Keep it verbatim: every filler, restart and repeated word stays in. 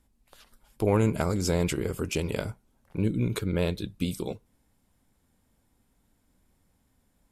Born in Alexandria, Virginia, Newton commanded "Beagle".